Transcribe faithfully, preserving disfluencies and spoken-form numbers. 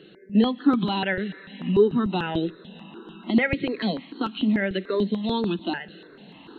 milk her bladder, move her bowels, and everything else, suction her that goes along with that.